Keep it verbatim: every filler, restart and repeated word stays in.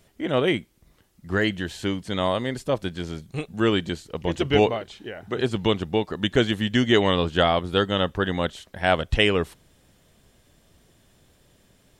you know, they grade your suits and all. I mean, the stuff that just is really just a bunch it's of a bit bull- much, yeah. But it's a bunch of bull crap. Because if you do get one of those jobs, they're going to pretty much have a tailor